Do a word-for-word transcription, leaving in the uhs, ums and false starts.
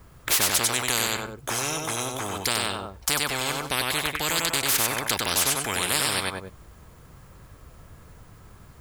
क्षाचोमीटर घू घू घुता ते फोन पाकिट परत एक फावट तपासून पळयलें हांवें.